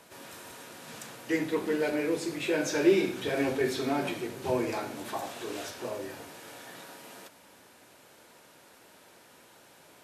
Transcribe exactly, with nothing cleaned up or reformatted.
Dentro quella Merosi Vicenza lì c'erano personaggi che poi hanno fatto la storia